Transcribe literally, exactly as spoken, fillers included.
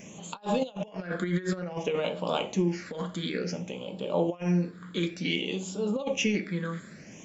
I think I bought my previous one off the rack for like two forty or something like that, or one eighty. It's, it's not cheap, you know.